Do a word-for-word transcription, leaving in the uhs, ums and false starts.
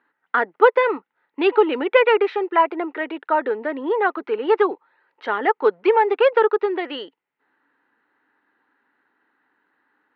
అద్భుతం! నీకు limited edition platinum credit card ఉందని నాకు తెలియదు. చాలా కొద్ది మందికే దొరుకుతుందది.